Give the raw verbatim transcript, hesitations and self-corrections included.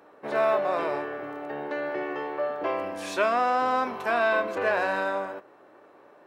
I'm up and sometimes down.